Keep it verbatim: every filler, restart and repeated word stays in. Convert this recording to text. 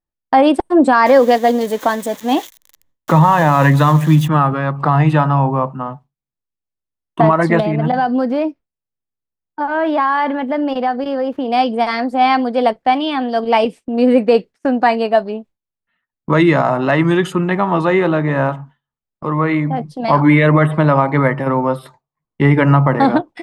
अरे तुम जा रहे हो क्या कल म्यूजिक कॉन्सर्ट में? कहाँ यार, एग्जाम्स बीच में आ गए। अब कहाँ ही जाना होगा अपना। तुम्हारा सच क्या में सीन है? मतलब अब मुझे अ, यार मतलब मेरा भी वही सीन है, एग्जाम्स है, मुझे लगता नहीं है हम लोग लाइव म्यूजिक देख सुन पाएंगे कभी। वही यार, लाइव म्यूजिक सुनने का मजा ही अलग है यार। और वही, सच में। अभी ईयरबड्स में लगा के बैठे रहो बस। यही करना पड़ेगा।